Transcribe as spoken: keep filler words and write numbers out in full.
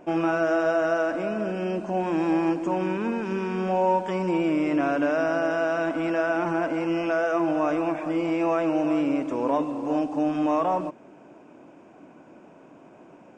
إن كنتم موقنين لا إله إلا هو يحيي ويميت ربكم ورب